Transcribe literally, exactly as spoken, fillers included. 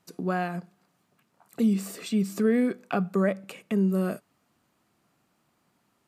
where you th- she threw a brick in the